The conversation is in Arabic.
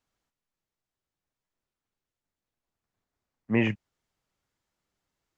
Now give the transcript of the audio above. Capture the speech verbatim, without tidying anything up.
مش